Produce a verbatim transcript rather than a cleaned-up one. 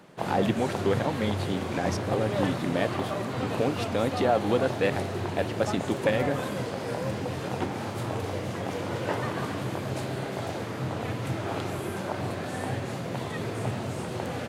Aí ele mostrou realmente na escala de, de metros o quão distante é a Lua da Terra. É tipo assim, tu pega...